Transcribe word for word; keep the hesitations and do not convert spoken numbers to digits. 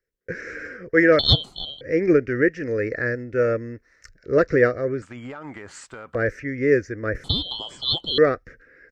Well, you know, England originally, and um, luckily I, I was the youngest uh, by a few years in my grew up